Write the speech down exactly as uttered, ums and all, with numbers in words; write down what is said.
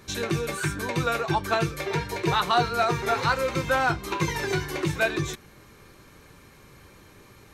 Çıldır sular akar mahallemde arıda sizler için